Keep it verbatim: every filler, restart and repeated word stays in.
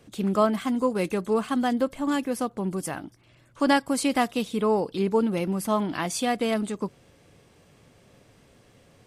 김건 한국 외교부 한반도 평화교섭본부장, 후나코시 다케히로 일본 외무성 아시아대양주 국